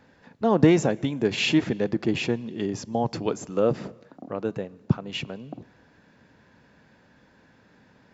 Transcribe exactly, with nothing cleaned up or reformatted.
Nowadays, I think the shift in education is more towards love rather than punishment.